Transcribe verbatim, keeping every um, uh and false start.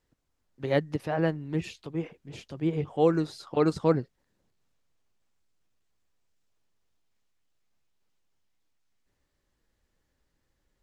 بجد فعلا مش طبيعي، مش طبيعي خالص خالص خالص.